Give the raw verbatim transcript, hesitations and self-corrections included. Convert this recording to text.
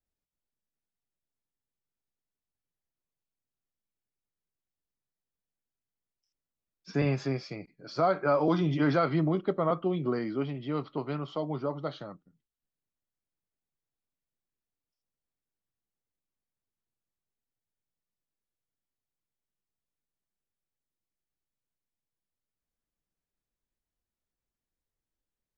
Sim, sim, sim. Sabe, ah, hoje em dia eu já vi muito campeonato inglês. Hoje em dia eu estou vendo só alguns jogos da Champions.